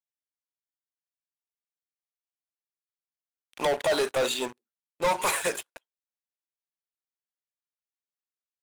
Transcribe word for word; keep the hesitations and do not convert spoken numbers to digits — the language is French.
Non, pas les tagines. Non, pas les